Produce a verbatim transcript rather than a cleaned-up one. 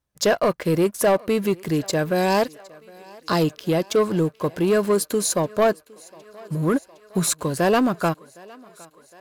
जे अखेरेक जावपी विक्रेच्या वेळार आयकियाच्यो लोकप्रिय वस्तू सोंपत म्हूण हुसको जाला म्हाका.